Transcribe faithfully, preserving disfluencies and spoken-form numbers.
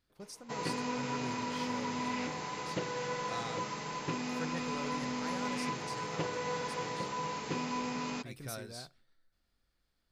What's the most underrated show? Um, for Nickelodeon, I honestly would say Hollywood Monsters. I can see that.